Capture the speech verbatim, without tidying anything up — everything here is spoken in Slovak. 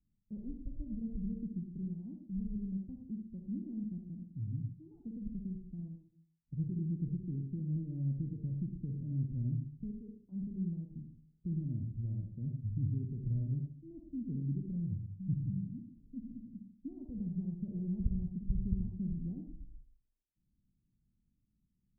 O úspechoch v roku dvetisíctrinásť hovoríme takisto v minulom čase. Mm-hmm. No ako keby sa to už stalo. Ako keby sme to všetko dosiahli a tieto klasické en el pé. Fake it until you make it. To znamená tvár sa, že je to pravda, no s tým to nebude pravda. Mm-hmm. No a teda ďalšia úloha pre našich poslucháčov je